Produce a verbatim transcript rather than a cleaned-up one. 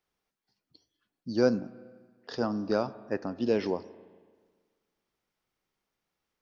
Yon Creangga est un villageois.